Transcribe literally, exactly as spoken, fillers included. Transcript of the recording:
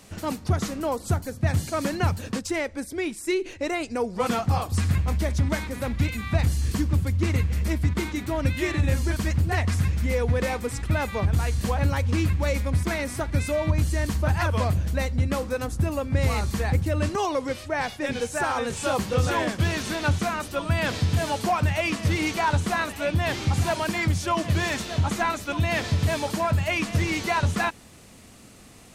I'm crushing all suckers that's coming up. The champ is me, see? It ain't no runner-ups. I'm catching records, I'm getting vexed. You can forget it if you think you're gonna get it and rip it next. Yeah, whatever's clever. And like what? And like heat wave, I'm slaying suckers always and forever. Letting you know that I'm still a man. And killing all the riff-raff in, in the, the silence of the land. Showbiz and I silence the lamb. And my partner A G, he gotta silence the lamb. I said my name is Showbiz, I silence the lamb. And my partner A G, he gotta silence